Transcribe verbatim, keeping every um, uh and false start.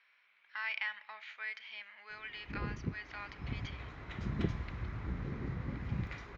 I am afraid him will leave us without pity.